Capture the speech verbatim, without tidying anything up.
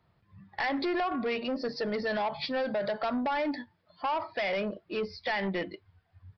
Anti-lock braking system is an optional, but a combined half fairing is standard.